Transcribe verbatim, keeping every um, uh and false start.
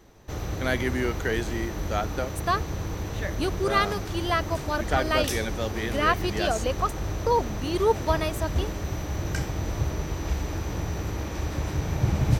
Can I give you a crazy thought though? Sure. यो पुरानो किल्लाको पर्खाललाई ग्राफिटीहरुले कस्तो विरूप बनाइसके?